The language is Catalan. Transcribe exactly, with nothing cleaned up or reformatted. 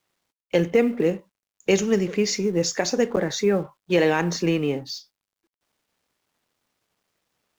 El temple és un edifici d'escassa decoració i elegants línies.